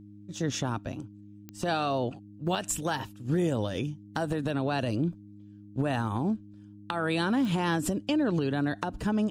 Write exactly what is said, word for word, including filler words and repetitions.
furniture shopping. So what's left, really, other than a wedding? Well, Ariana has an interlude on her upcoming